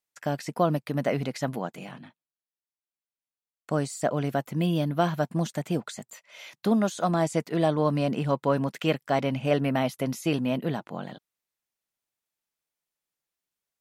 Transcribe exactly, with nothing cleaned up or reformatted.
kaksi kolmekymmentäyhdeksänvuotiaana. Poissa olivat Mien vahvat mustat hiukset, tunnusomaiset yläluomien ihopoimut kirkkaiden helmimäisten silmien yläpuolella.